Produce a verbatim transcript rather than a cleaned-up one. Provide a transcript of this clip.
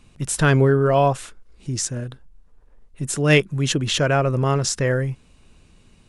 "It's time we were off," he said. "It's late. We shall be shut out of the monastery."